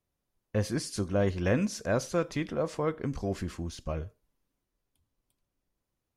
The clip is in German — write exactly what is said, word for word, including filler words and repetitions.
Es ist zugleich Lenz erster Titelerfolg im Profifußball.